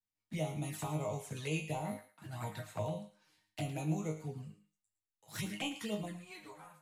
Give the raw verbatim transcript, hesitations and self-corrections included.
ja, mijn vader overleed daar aan een hartaanval. En mijn moeder kon op geen enkele manier door haar